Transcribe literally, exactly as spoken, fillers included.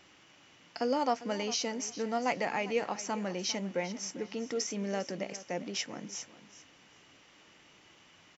A lot of Malaysians do not like the idea of some Malaysian brands looking too similar to the established ones.